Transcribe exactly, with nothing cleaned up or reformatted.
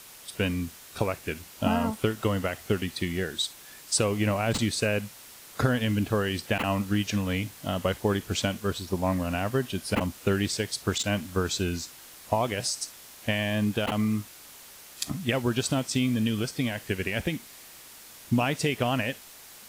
It's been collected, wow. uh, going back thirty-two years. So, you know, as you said, current inventory is down regionally uh, by forty percent versus the long run average. It's down thirty-six percent versus August. And um, yeah, we're just not seeing the new listing activity. I think my take on it